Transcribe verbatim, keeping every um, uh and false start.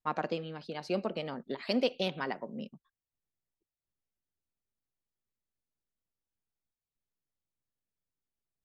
aparte de mi imaginación, porque no, la gente es mala conmigo.